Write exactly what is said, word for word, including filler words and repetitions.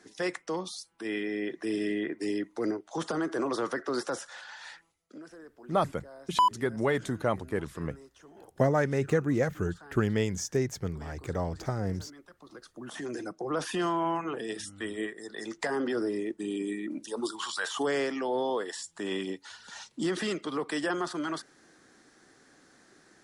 efectos de, de, de, bueno, justamente, ¿no? Los efectos de estas... Nothing. This shit's getting way too complicated for me. While I make every effort to remain statesmanlike at all times, la expulsión de la población, este, el, el cambio de, de, digamos, de usos de suelo, este, y en fin, pues lo que ya más o menos